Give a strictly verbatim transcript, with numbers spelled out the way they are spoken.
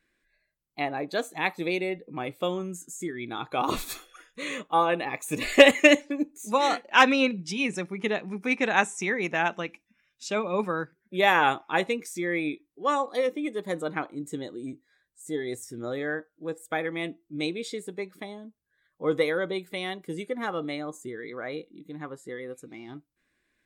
And I just activated my phone's Siri knockoff on accident. Well, I mean, geez, if we could if we could ask Siri that, like, show over. Yeah, I think Siri, well, I think it depends on how intimately Siri is familiar with Spider-Man. Maybe she's a big fan, or they're a big fan, because you can have a male Siri, right? You can have a Siri that's a man.